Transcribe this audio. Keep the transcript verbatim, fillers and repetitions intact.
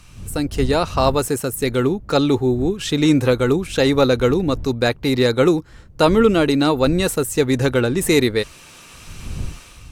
ಸಂಖ್ಯೆಯ ಹಾವಸೆ ಸಸ್ಯಗಳು, ಕಲ್ಲುಹೂವು, ಶಿಲೀಂಧ್ರಗಳು, ಶೈವಲಗಳು ಮತ್ತು ಬ್ಯಾಕ್ಟೀರಿಯಾಗಳು ತಮಿಳುನಾಡಿನ ವನ್ಯ ಸಸ್ಯ ವಿಧಗಳಲ್ಲಿ ಸೇರಿವೆ.